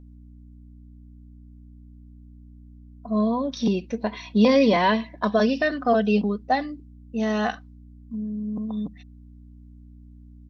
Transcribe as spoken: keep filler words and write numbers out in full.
Oh gitu Kak. Iya ya, apalagi kan kalau di hutan ya, hmm,